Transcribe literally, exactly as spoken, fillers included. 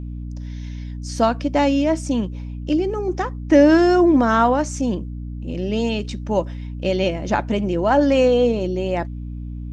Só que daí, assim, ele não tá tão mal assim. Ele, tipo, ele já aprendeu a ler, ele